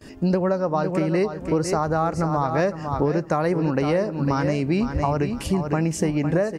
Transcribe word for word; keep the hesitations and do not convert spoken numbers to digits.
இந்த உலக வாழ்க்கையிலே ஒரு சாதாரணமாக ஒரு தலைவனுடைய மனைவி அவருக்கு கீழ் பணி செய்கின்ற